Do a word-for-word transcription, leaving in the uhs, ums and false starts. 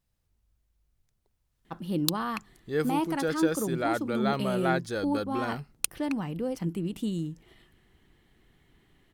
เห็นว่าแม้กระทั่งกลุ่มผู้ชุมนุมเองพูดว่าเคลื่อนไหวด้วยสันติวิธี